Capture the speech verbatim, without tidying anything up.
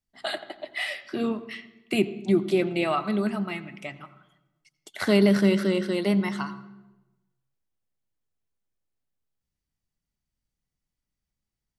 คือติดอยู่เกมเดียวอ่ะไม่รู้ทำไมเหมือนกันเนาะเคยเลยเคยเคยเคยเล่นไหมคะ